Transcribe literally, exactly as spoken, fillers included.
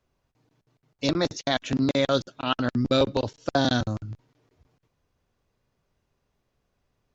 Emma tapped her nails on her mobile phone.